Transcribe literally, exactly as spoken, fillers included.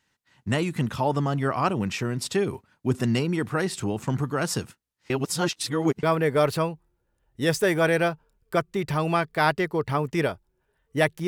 Now you can call them on your auto insurance too with the Name Your Price tool from Progressive. गाउने गर्छौं। यस्तै गरेर कति ठाउँमा काटेको ठाउँतिर या